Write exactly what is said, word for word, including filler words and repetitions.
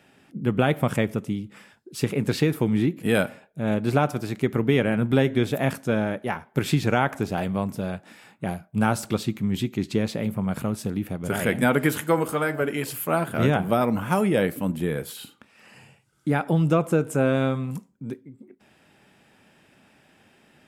er blijk van geeft dat hij zich interesseert voor muziek. Ja. Uh, dus laten we het eens een keer proberen. En het bleek dus echt uh, ja, precies raak te zijn, want uh, ja, naast klassieke muziek is jazz een van mijn grootste liefhebberijen. Te gek. Nou, dan is gekomen gelijk bij de eerste vraag uit. Ja. Waarom hou jij van jazz? Ja, omdat het... Um, de,